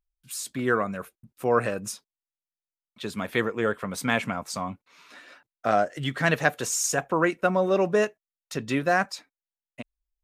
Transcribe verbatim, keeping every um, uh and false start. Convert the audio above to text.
spear on their foreheads, which is my favorite lyric from a Smash Mouth song. Uh, you kind of have to separate them a little bit to do that.